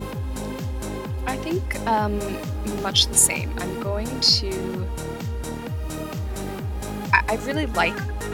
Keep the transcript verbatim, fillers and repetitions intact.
I think um, much the same. I'm going to. I, I really like